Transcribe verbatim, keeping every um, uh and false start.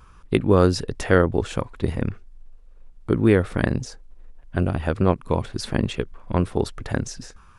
It was a terrible shock to him. But we are friends, and I have not got his friendship on false pretenses.